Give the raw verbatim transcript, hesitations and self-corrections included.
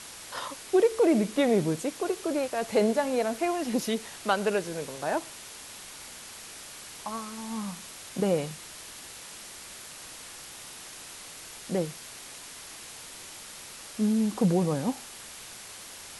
꾸리꾸리 느낌이 뭐지? 꾸리꾸리가 된장이랑 새우젓이 만들어주는 건가요? 아, 네, 네. 음, 그 뭐예요?